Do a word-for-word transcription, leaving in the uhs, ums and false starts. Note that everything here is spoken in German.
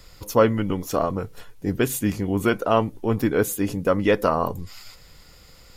zwei Mündungsarme, den westlichen Rosette-Arm und den östlichen Damietta-Arm.